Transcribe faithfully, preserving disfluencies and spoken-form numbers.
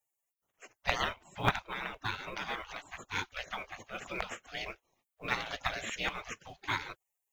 Also fordert man unter anderem Ververstaatlichung der Großindustrien und eine Legalisierung des Pokern.